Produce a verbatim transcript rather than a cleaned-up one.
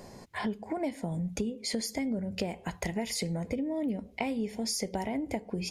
Alcune fonti sostengono che, attraverso il matrimonio, egli fosse parente acquisito